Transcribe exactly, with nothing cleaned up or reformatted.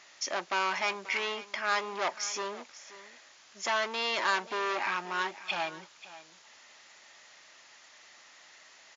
about Henry Tan Yuk-sing, Zane Abe Ahmad, and